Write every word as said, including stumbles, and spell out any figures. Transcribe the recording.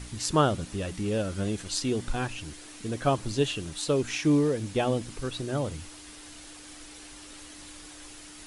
He smiled at the idea of any facile passion in the composition of so sure and gallant a personality.